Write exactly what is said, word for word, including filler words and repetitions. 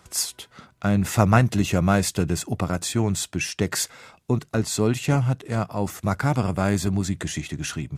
ein vermeintlicher Meister des Operationsbestecks, und als solcher hat er auf makabere Weise Musikgeschichte geschrieben.